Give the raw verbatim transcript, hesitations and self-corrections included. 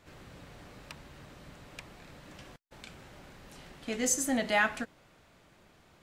Okay, this is an adapter